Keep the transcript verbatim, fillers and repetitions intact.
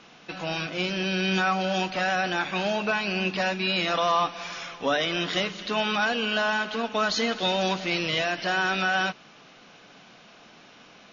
إنه كان حوبا كبيرا وإن خفتم ألا تقسطوا في اليتامى